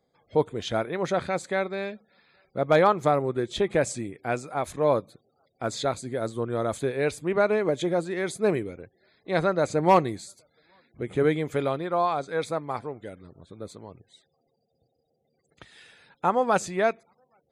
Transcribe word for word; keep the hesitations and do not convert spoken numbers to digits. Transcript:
حکم شرعی مشخص کرده و بیان فرموده چه کسی از افراد از شخصی که از دنیا رفته ارث میبره و چه کسی ارث نمیبره. این اصلا دست ما نیست که بگیم فلانی را از ارثم محروم کردم، اصلا دست ما نیست. اما وصیت